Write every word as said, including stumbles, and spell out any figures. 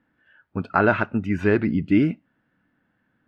und alle hatten dieselbe Idee.